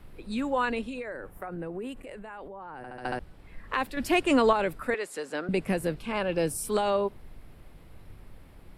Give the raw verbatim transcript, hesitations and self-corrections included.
you want to hear from the week that was. After taking a lot of criticism because of Canada's slow